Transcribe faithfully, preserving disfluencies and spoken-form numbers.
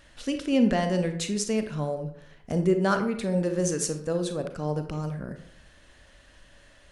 Fleetly abandoned her Tuesday at home and did not return the visits of those who had called upon her.